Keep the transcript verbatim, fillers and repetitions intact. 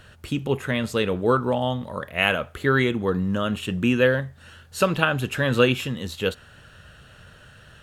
people translate a word wrong or add a period where none should be there. Sometimes the translation is just